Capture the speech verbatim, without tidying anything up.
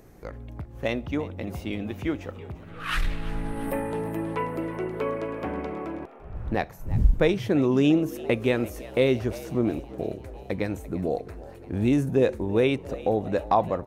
Thank you and see you in the future. Next, patient leans against edge of swimming pool, against the wall, with the weight of the upper